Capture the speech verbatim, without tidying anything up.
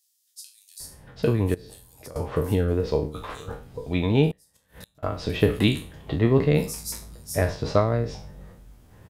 So we can just go from here. This will look for what we need. Uh, so Shift D to duplicate, S to size,